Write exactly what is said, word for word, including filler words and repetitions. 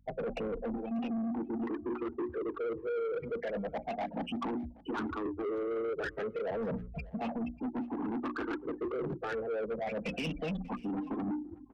Porque evidentemente el grupo de tenemos catastróficos que han causado bastante daño. Las distintas grupos que representan van a volver a repetirse, así